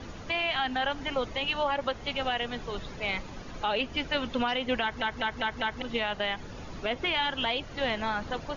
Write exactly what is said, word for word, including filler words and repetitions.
इतने नरम दिल होते हैं कि वो हर बच्चे के बारे में सोचते हैं। इस चीज से तुम्हारी जो डांट डांट डांट डांट डांट मुझे याद आया। वैसे यार लाइफ जो है ना सब कुछ